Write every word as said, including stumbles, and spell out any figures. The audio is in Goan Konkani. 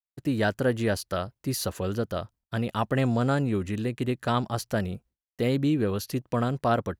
ती यात्रा जी आसता, ती सफल जाता आनी आपणें मनांत येवजिल्लें कितें काम आसता न्ही, तेंयबी वेवस्थीतपणान पार पडटा.